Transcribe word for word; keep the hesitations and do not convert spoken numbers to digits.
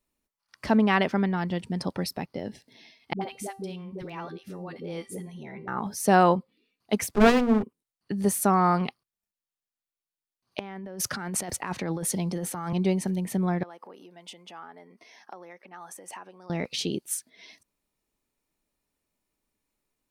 coming at it from a non-judgmental perspective and accepting the reality for what it is in the here and now. So exploring the song and those concepts after listening to the song and doing something similar to like what you mentioned, John, and a lyric analysis, having the lyric sheets.